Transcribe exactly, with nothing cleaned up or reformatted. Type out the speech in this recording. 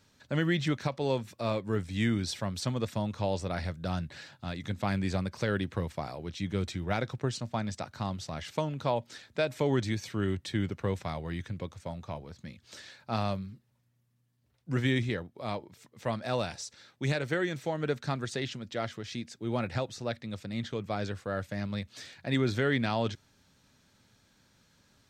Let me read you a couple of uh, reviews from some of the phone calls that I have done. Uh, you can find these on the Clarity profile, which you go to radicalpersonalfinance.com slash phone call. That forwards you through to the profile where you can book a phone call with me. Um, Review here uh, f- from L S. We had a very informative conversation with Joshua Sheets. We wanted help selecting a financial advisor for our family, and he was very knowledgeable.